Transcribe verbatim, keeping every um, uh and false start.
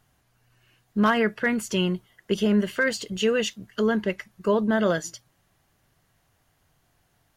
Meyer Prinstein became the first Jewish Olympic gold medalist.